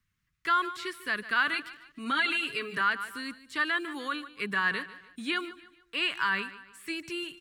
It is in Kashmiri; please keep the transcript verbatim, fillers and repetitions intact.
کم چھِ سرکارٕکۍ مٲلی اِمداد سۭتۍ چلن وول اِدارٕ یِم اے آٮٔۍ سی ٹی